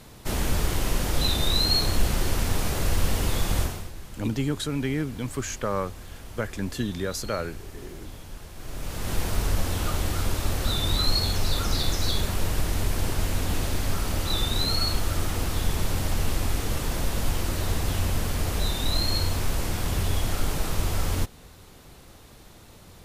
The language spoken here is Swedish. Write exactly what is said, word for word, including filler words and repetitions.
Ja, men det är också det är den första verkligen tydliga sådär